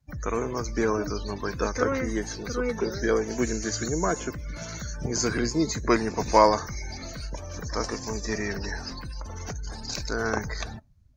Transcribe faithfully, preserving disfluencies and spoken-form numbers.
Второй у нас белый должно быть, да, второй, так и есть. У нас вот белый. Не будем здесь вынимать, чтобы не загрязнить и пыль не попала. Вот так как мы в деревне. Так.